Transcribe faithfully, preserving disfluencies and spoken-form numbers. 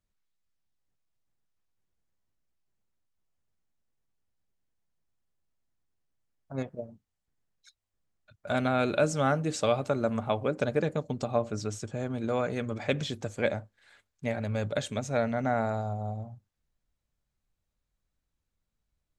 أيوة فاهم. انا الازمه عندي صراحه لما حولت، انا كده كده كنت حافظ، بس فاهم اللي هو ايه، ما بحبش التفرقه. يعني ما يبقاش مثلا انا